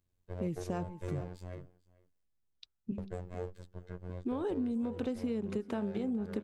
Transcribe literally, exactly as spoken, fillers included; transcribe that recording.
Exacto. No, el mismo presidente también, ¿no te